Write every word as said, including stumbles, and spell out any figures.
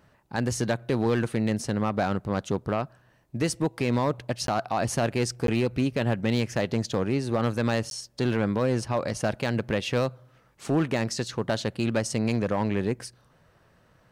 and the Seductive World of Indian Cinema by Anupama Chopra. This book came out at S R K's career peak and had many exciting stories. One of them I still remember is how S R K under pressure fooled gangster Chhota Shakeel by singing the wrong lyrics.